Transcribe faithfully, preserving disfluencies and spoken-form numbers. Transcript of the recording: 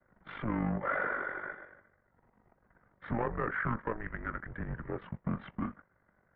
So, so I'm not sure if I'm even going to continue to mess with this, but